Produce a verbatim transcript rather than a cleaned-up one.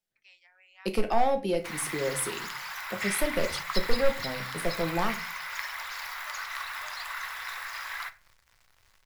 It could all be a conspiracy, but for Simpich, the bigger point is that the lack